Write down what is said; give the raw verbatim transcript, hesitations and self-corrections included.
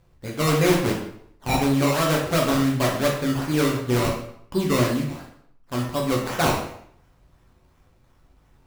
They go naked, having no other covering but what conceals their pubes from public sight.